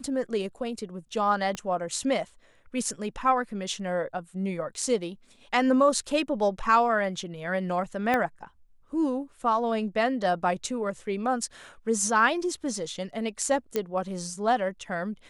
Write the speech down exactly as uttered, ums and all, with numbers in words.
intimately acquainted with John Edgewater Smith, recently Power Commissioner of New York City, and the most capable power engineer in North America, who, following Benda by two or three months, resigned his position and accepted what his letter termed